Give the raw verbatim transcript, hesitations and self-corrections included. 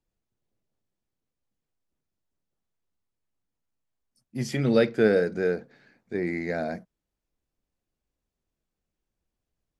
You seem to like the the the uh